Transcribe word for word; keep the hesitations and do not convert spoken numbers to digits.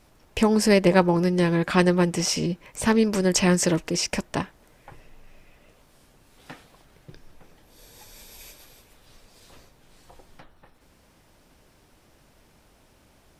평소에 내가 먹는 양을 가늠한 듯이 삼 인분을 자연스럽게 시켰다.